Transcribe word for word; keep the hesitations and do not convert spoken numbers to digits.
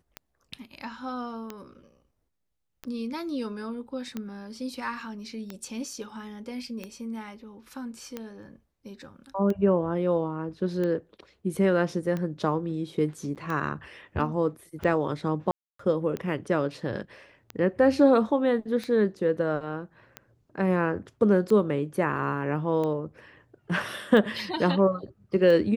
然后你，那你有没有过什么兴趣爱好？你是以前喜欢的，但是你现在就放弃了的那种呢？哦，有啊有啊，就是以前有段时间很着迷学吉他，然嗯后自己在网上报课或者看教程，呃，但是后面就是觉得，哎呀，不能做美甲啊，然后，然后这个乐